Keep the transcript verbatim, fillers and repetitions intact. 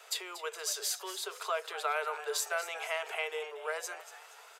Two, with this exclusive collector's item, the stunning hand-painted resin